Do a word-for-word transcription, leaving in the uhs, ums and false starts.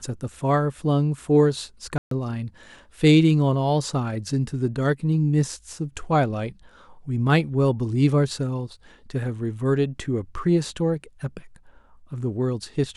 at the far-flung forest skyline, fading on all sides into the darkening mists of twilight, we might well believe ourselves to have reverted to a prehistoric epoch of the world's history.